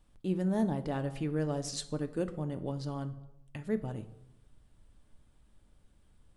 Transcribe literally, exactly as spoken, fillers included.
Even then, I doubt if he realizes what a good one it was on everybody.